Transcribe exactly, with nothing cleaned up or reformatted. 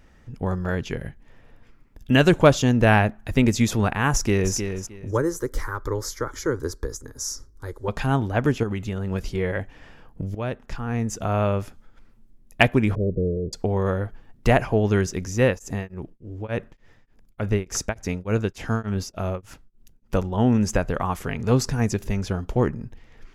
or a merger. Another question that I think is useful to ask is, is, is what is the capital structure of this business? Like, what kind of leverage are we dealing with here? What kinds of equity holders or debt holders exist, and what are they expecting? What are the terms of the loans that they're offering? Those kinds of things are important.